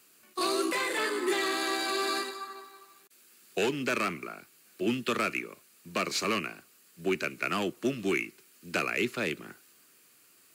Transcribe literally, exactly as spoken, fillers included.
Onda Rambla. Onda Rambla. Punto Radio. Barcelona. vuitanta-nou punt vuit de la F M.